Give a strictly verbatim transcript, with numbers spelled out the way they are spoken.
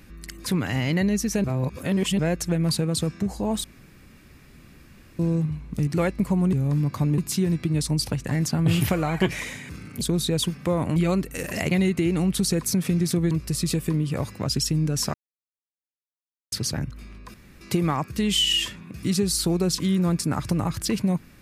Zum einen ist es auch eine Schritt, wenn man selber so ein Buch raus mit Leuten kommuniziert, ja, man kann kommunizieren, ich bin ja sonst recht einsam im Verlag. So sehr super. Und ja, und eigene Ideen umzusetzen, finde ich so, und das ist ja für mich auch quasi Sinn der Sache zu sein. Thematisch ist es so, dass ich neunzehnhundertachtundachtzig noch